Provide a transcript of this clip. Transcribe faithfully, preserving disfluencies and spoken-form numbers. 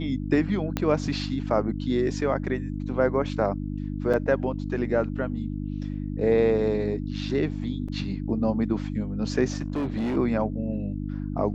teve um que eu assisti, Fábio, que esse eu acredito que tu vai gostar. Foi até bom tu ter ligado pra mim. É G vinte, o nome do filme. Não sei se tu viu em algum, algum